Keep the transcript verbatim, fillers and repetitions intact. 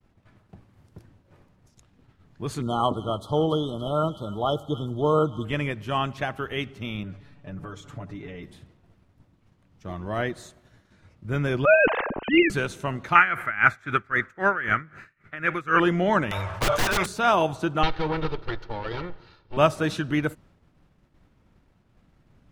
Listen now to God's holy, inerrant, and life-giving word, beginning at John chapter eighteen and verse twenty-eight. John writes, "Then they led Jesus from Caiaphas to the praetorium, and it was early morning. But they themselves did not go into the praetorium, lest they should be defiled